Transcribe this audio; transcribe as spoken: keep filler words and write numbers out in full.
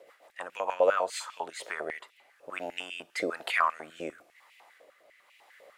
And above all else, Holy Spirit, we need to encounter you.